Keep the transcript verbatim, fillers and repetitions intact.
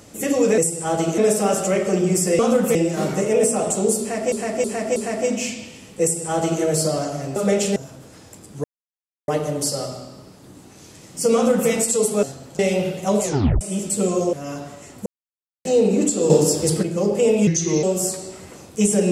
Fiddle with this, uh, the M S R is directly using another thing, uh, the M S R tools package, package, package, package is R D M S R, and I mentioned uh, right M S R. Some other advanced tools were Ultra, E T H tool, uh, P M U tools is pretty cool. P M U tools is a